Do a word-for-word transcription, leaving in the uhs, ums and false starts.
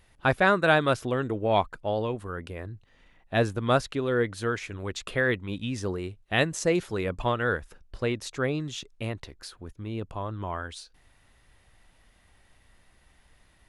I found that I must learn to walk all over again, as the muscular exertion which carried me easily and safely upon Earth played strange antics with me upon Mars.